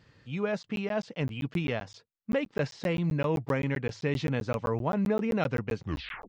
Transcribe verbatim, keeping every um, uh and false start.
U S P S and U P S. Make the same no-brainer decision as over one million other businesses.